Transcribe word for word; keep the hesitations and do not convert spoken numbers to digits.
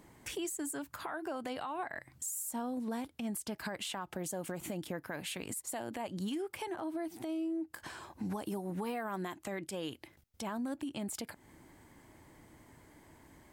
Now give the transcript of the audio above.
pieces of cargo they are. So let Instacart shoppers overthink your groceries so that you can overthink what you'll wear on that third date. Download the Instacart.